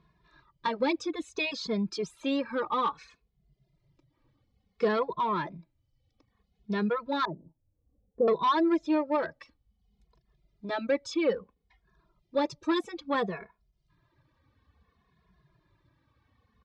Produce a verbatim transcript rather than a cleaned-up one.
I went to the station to see her off. Go on. Number one, go on with your work. Number two, what pleasant weather.